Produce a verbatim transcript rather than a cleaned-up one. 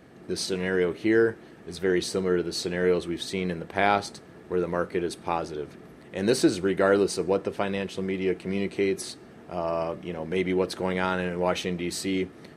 This scenario here is very similar to the scenarios we've seen in the past where the market is positive. And this is regardless of what the financial media communicates, uh, you know, maybe what's going on in Washington, D C